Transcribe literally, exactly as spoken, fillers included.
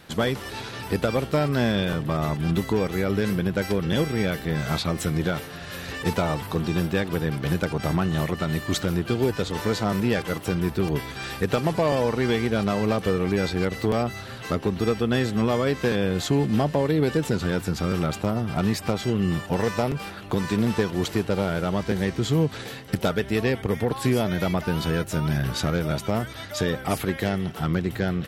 Bai, eta bertan e, ba, munduko herrialden benetako neurriak e, azaltzen dira. Eta kontinenteak beren benetako tamaina horretan ikusten ditugu eta sorpresa handiak hartzen ditugu. Eta mapa horri begira nagoela Pedro Elias Igertua, ba, konturatu naiz nolabait e, zu mapa hori betetzen saiatzen zarela, ezta? Anistasun horretan kontinente guztietara eramaten gaituzu eta beti ere proportzioan eramaten saiatzen e, zarela, ezta? Ze Afrikan, Amerikan